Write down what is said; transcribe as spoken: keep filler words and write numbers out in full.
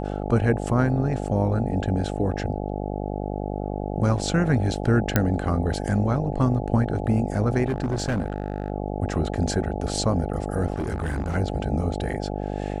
but had finally fallen into misfortune. While serving his third term in Congress, and while upon the point of being elevated to the Senate, which was considered the summit of earthly aggrandizement in those days,